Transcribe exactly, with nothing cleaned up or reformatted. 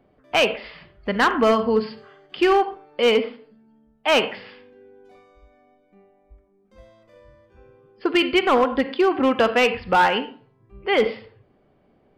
X, the number whose cube is x. So we denote the cube root of x by this.